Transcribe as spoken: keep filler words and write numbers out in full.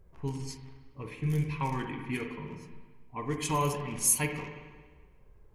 Examples of human-powered vehicles are rickshaws and cycle.